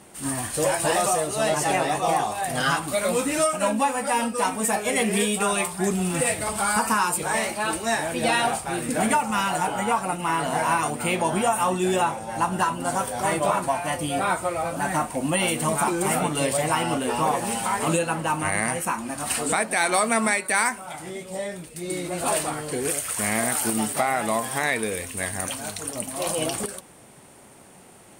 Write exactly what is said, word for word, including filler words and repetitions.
โซลาเซลล์โซลาเซลล์แก้วน้ำขนมไหว้พระจันทร์จากบริษัท เอส แอนด์ พี โดยคุณพัฒนาสิครับพี่ยาวพี่ยอดมาเหรอครับพี่ยอดกำลังมาเหรออ่าโอเคบอกพี่ยอดเอาเรือลำดำนะครับใครฝากบอกแกทีนะครับผมไม่ได้โทรศัพท์ใช้หมดเลยใช้ไลน์หมดเลยก็เอาเรือลำดำมาใช้สั่งนะครับป้าจ๋าร้องทำไมจ๊ะนะคุณป้าร้องไห้เลยนะครับ